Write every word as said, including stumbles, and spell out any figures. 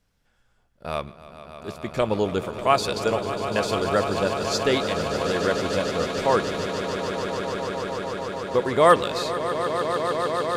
Um, it's become a little different process. They don't necessarily represent the state anymore, they represent their party. But regardless,